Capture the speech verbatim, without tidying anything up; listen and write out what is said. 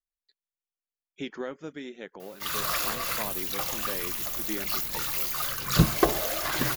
He drove the vehicle in which Frank's body was conveyed to the undertaker.